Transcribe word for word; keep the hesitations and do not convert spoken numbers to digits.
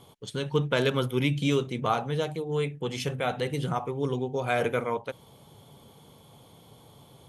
उसने खुद पहले मजदूरी की होती, बाद में जाके वो एक पोजीशन पे आता है कि जहाँ पे वो लोगों को हायर कर रहा होता है।